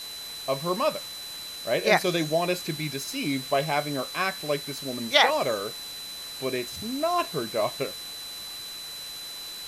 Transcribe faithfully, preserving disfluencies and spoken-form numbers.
of her mother, right? Yes. And so they want us to be deceived by having her act like this woman's yes. daughter, but it's not her daughter.